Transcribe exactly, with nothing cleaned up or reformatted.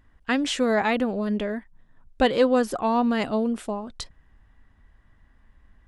I'm sure I don't wonder, but it was all my own fault.